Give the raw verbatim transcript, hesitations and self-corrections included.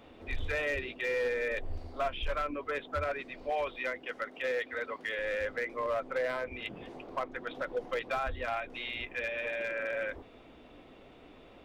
di seri che lasceranno ben sperare i tifosi, anche perché credo che vengono da tre anni, a parte questa Coppa Italia, di eh,